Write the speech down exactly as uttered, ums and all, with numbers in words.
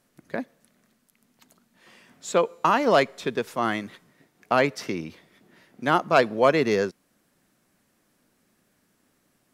Okay? So I like to define I T not by what it is,